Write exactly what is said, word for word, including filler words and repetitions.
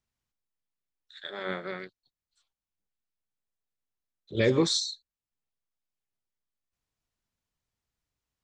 آه لاجوس.